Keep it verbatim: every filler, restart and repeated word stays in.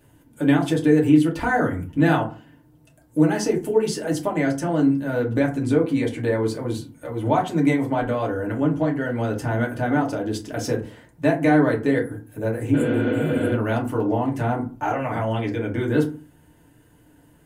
announced yesterday that he's retiring. Now, when I say forty, it's funny. I was telling uh, Beth and Zoki yesterday. I was I was I was watching the game with my daughter, and at one point during one of the time timeouts, I just I said, that guy right there, that he's been around for a long time. I don't know how long he's going to do this.